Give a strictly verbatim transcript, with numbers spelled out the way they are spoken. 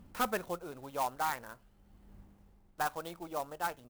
ถ้าเป็นคนอื่นกูยอมได้นะแต่คนนี้กูยอมไม่ได้จ